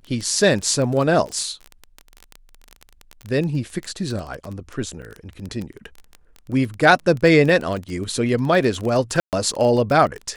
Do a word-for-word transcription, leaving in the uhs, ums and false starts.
He sent someone else." Then he fixed his eye on the prisoner and continued, "We've got the bayonet on you, so you might as well tell us all about it."